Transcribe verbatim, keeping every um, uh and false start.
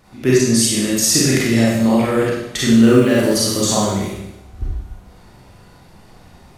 Business units typically have moderate to low levels of autonomy.